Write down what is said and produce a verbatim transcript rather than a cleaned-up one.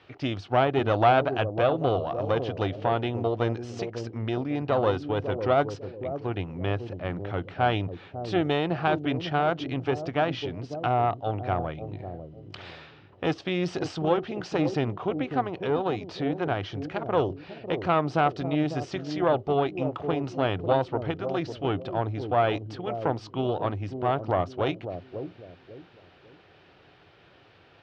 Detectives raided a lab at Belmore, allegedly finding more than six million dollars worth of drugs, including meth and cocaine. Two men have been charged. Investigations are ongoing. Esvi's swoping season could be coming early to the nation's capital. It comes after news a six-year-old boy in Queensland was repeatedly swooped on his way to and from school on his bike last week.